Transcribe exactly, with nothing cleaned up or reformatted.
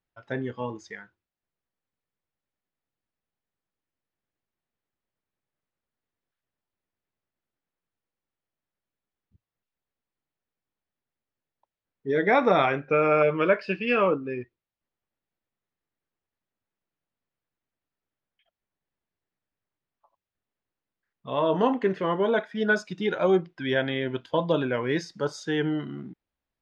تانية خالص يعني. يا جدع أنت مالكش فيها والّا إيه؟ آه ممكن، فما باقول لك في ناس كتير أوي بت يعني بتفضّل العويس، بس م